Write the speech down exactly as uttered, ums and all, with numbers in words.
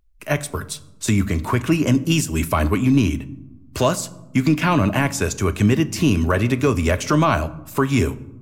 experts, so you can quickly and easily find what you need. Plus, you can count on access to a committed team ready to go the extra mile for you.